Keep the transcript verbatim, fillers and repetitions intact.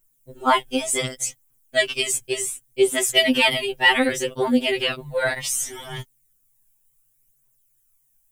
What is it? Like, is, is, is this gonna get any better, or is it only gonna get worse?